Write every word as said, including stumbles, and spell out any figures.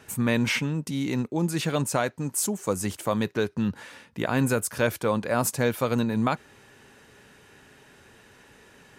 Menschen, die in unsicheren Zeiten Zuversicht vermittelten. Die Einsatzkräfte und Ersthelferinnen in Magdeburg